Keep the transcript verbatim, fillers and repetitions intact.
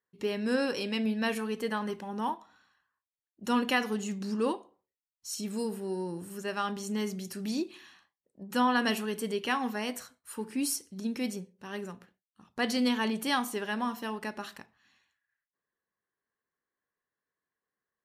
P M E et même une majorité d'indépendants, dans le cadre du boulot, si vous, vous, vous avez un business B deux B, dans la majorité des cas, on va être focus LinkedIn, par exemple. Alors, pas de généralité, hein, c'est vraiment à faire au cas par cas.